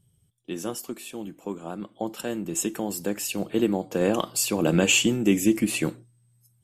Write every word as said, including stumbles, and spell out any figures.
Les instructions du programme entraînent des séquences d'actions élémentaires sur la machine d'exécution.